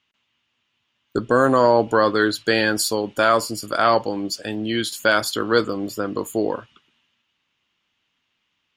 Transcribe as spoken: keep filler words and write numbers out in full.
The Bernal Brothers Band sold thousands of albums and used faster rhythms than before.